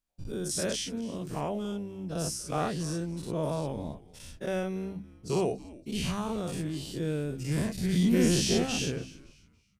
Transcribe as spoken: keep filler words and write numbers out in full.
Session und Raumen das gleiche sind oder auch. Ähm, so, ich habe natürlich äh, die Recherche